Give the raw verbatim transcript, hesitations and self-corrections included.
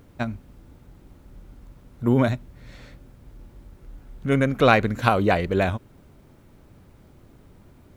ยังรู้ไหมเรื่องนั้นกลายเป็นข่าวใหญ่ไปแล้ว